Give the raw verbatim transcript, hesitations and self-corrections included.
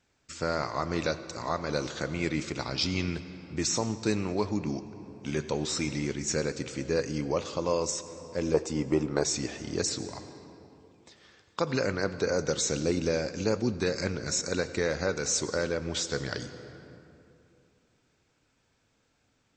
فعملت عمل الخمير في العجين بصمت وهدوء لتوصيل رسالة الفداء والخلاص التي بالمسيح يسوع. قبل أن أبدأ درس الليلة لابد أن أسألك هذا السؤال مستمعي: